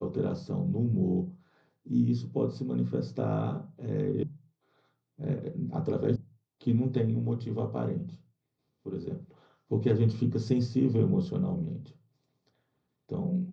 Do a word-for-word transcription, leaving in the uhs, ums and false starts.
alteração no humor, e isso pode se manifestar é, através que não tem um motivo aparente, por exemplo, porque a gente fica sensível emocionalmente. Então,